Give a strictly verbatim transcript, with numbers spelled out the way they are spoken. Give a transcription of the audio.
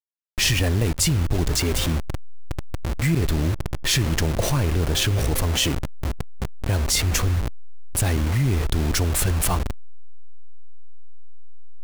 是人类进步的阶梯。阅读是一种快乐的生活方式，让青春在阅读中芬芳。